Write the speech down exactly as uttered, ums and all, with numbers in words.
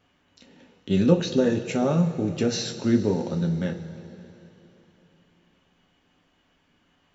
It looks like a child who just scribbled on the map.